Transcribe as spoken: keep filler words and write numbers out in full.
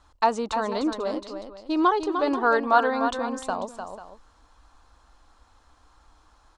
As he turned As he into turned it, into it, he might he have been heard muttering to himself, himself